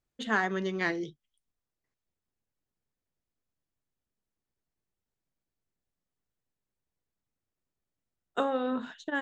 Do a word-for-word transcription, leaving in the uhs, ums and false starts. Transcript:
ผู้ชายมันยังไงเออใช่